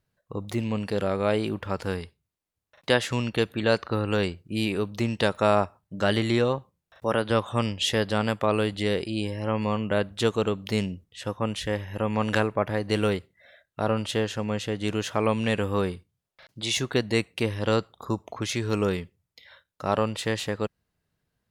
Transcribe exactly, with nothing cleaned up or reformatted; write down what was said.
অবদিন মনকে রাগাই উঠাত হয়। ইটা শুনকে পিলাত কহলই, ই অবদিন টাকা গালিলিও। পরে যখন সে জানে পালই যে ই হেরমন রাজ্যকর অবদিন, তখন সে হেরমন ঘাল পাঠাই দিলই, কারণ সে সময় সে জেরুসালেমের হই। যিশুকে দেখকে হেরদ খুব খুশি হলই, কারণ সে শেখর